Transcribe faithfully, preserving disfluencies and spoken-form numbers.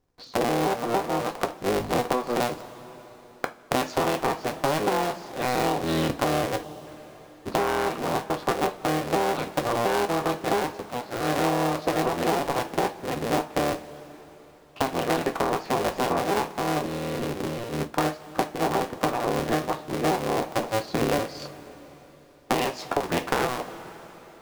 Es complicado.